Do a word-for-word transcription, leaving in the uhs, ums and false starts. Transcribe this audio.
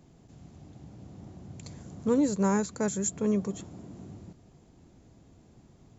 ну не знаю скажи что нибудь